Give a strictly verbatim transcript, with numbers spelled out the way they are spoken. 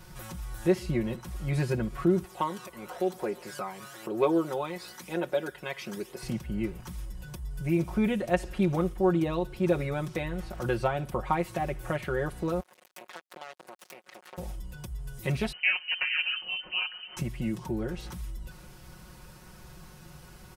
This unit uses an improved pump and cold plate design for lower noise and a better connection with the C P U. The included S P one forty L P W M fans are designed for high static pressure airflow and just C P U coolers.